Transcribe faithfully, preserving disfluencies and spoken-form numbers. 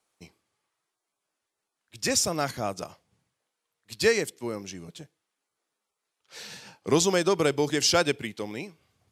Kde sa nachádza? Kde je v tvojom živote? Rozumej dobre, Boh je všade prítomný,